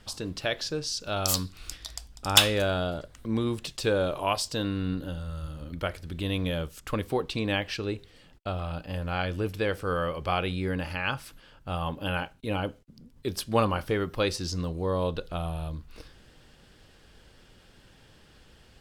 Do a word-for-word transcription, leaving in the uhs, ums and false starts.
Austin, Texas. Um, I uh, moved to Austin uh, back at the beginning of twenty fourteen, actually, uh, and I lived there for about a year and a half. Um, and I, you know, I, it's one of my favorite places in the world. Um,